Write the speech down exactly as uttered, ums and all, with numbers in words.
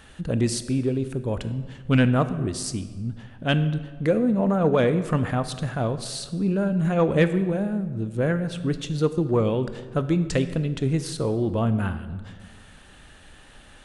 and is speedily forgotten when another is seen, and going on our way from house to house, we learn how everywhere the various riches of the world have been taken into his soul by man,